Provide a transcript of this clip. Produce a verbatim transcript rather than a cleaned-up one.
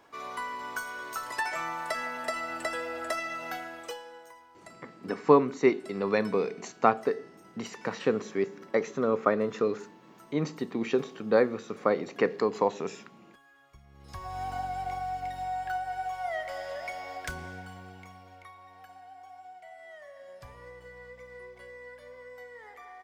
The firm said in November it started discussions with external financial institutions to diversify its capital sources.